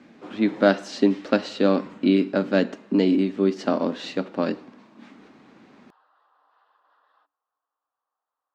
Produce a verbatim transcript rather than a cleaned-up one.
Rhywbeth sy'n plesio i yfed neu i fwyta o'r siopau.